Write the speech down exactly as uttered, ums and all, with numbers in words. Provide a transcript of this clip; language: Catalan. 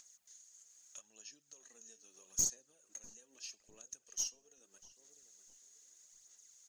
Amb l'ajut del ratllador de la ceba, ratlleu la xocolata per sobre de manera.